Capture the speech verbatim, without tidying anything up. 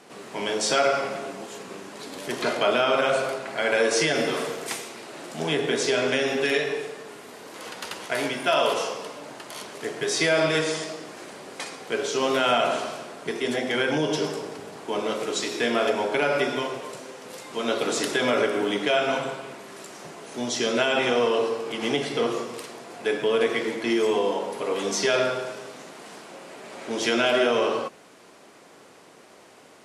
comenzar estas palabras agradeciendo muy especialmente a invitados especiales, personas que tienen que ver mucho con nuestro sistema democrático, con nuestro sistema republicano, funcionarios y ministros del Poder Ejecutivo Provincial, funcionarios